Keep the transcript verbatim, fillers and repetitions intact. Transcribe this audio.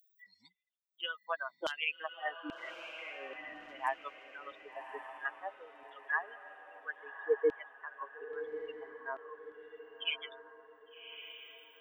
Uh-huh. Yo, bueno, todavía hay plazas libres, eh, será combinado doscientas plazas en total, cincuenta y siete ya están confirmadas y confirmados.